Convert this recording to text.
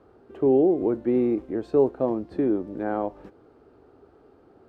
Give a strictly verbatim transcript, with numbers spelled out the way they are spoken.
tool would be your silicone tube. Now,